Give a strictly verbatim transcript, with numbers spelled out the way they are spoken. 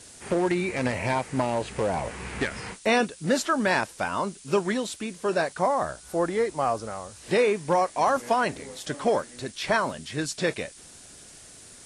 forty and a half miles per hour. Yes. And Mister Math found the real speed for that car. forty-eight miles an hour. Dave brought our findings to court to challenge his ticket.